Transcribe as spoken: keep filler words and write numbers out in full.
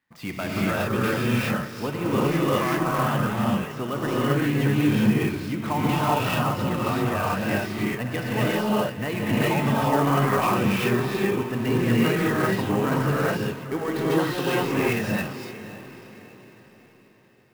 To you by Whether you love your love, celebrity news, you call the shots on your podcast, and guess what? Now you can make more money with the name of your Progressive. It works just the way it is.